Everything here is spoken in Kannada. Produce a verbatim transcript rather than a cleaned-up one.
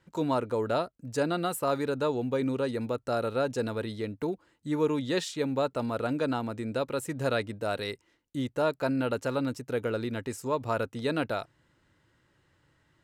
ಕುಮಾರ್ ಗೌಡ, ಜನನ ಸಾವಿರದ ಒಂಬೈನೂರ ಎಂಬತ್ತಾರರ ಜನವರಿ ಎಂಟು, ಇವರು ಯಶ್ ಎಂಬ ತಮ್ಮ ರಂಗನಾಮದಿಂದ ಪ್ರಸಿದ್ಧರಾಗಿದ್ದಾರೆ, ಈತ ಕನ್ನಡ ಚಲನಚಿತ್ರಗಳಲ್ಲಿ ನಟಿಸುವ ಭಾರತೀಯ ನಟ.